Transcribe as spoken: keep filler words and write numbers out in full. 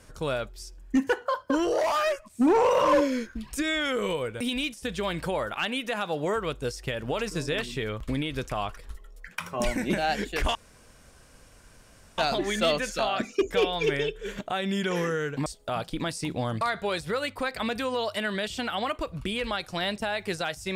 clips. What? Dude, he needs to join Cord. I need to have a word with this kid. What is his issue? We need to talk. Call me. That shit. Call oh, we so need to sorry. talk. Call me. I need a word. Uh, keep my seat warm. All right, boys, really quick. I'm gonna do a little intermission. I want to put B in my clan tag because I see